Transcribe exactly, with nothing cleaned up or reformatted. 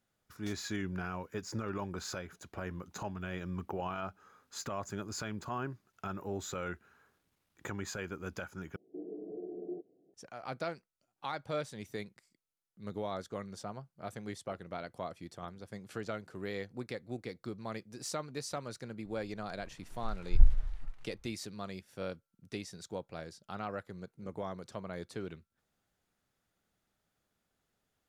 We assume now it's no longer safe to play McTominay and Maguire starting at the same time, and also can we say that they're definitely going to... I don't I personally think Maguire's gone in the summer. I think we've spoken about that quite a few times. I think for his own career we get we'll get good money. This summer this summer is going to be where United actually finally get decent money for decent squad players, and I reckon Maguire and McTominay are two of them.